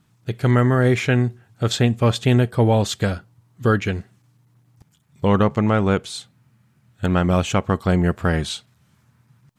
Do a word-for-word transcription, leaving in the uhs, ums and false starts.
The Commemoration of Saint Faustina Kowalska, Virgin. Lord, open my lips, and my mouth shall proclaim your praise.